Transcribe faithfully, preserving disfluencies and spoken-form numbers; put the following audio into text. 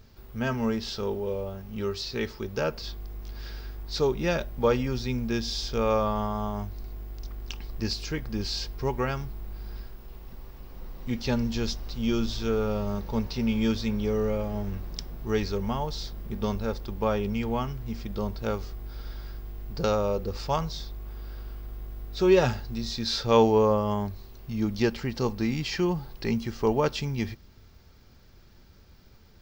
memory, so uh, you're safe with that. So yeah, by using this uh, this trick, this program, you can just use uh, continue using your um, Razer mouse. You don't have to buy a new one if you don't have the the funds. So yeah, this is how uh, you get rid of the issue. Thank you for watching. If